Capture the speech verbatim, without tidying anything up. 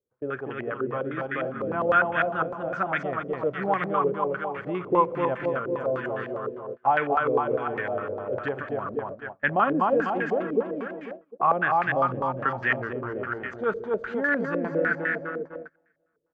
I feel like it'll be everybody's, but you know what? That's not, that's not my game. So if you want to go with the quote from the episode, I will go with a different one. And mine is very honest from Xander. It's just pure Xander.